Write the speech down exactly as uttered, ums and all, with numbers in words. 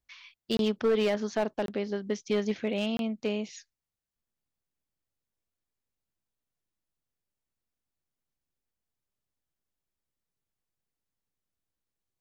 y podrías usar tal vez dos vestidos diferentes.